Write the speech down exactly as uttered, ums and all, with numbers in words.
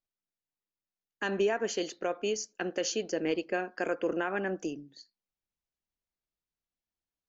Envià vaixells propis amb teixits a Amèrica que retornaven amb tints.